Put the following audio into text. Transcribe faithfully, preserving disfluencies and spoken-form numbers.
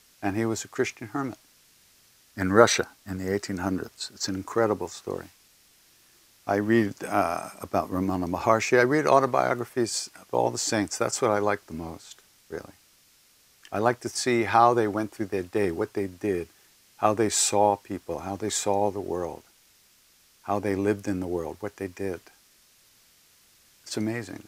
and he was a Christian hermit in Russia in the eighteen hundreds. It's an incredible story. I read uh, about Ramana Maharshi. I read autobiographies of all the saints. That's what I like the most, really. I like to see how they went through their day, what they did, how they saw people, how they saw the world, how they lived in the world, what they did. It's amazing.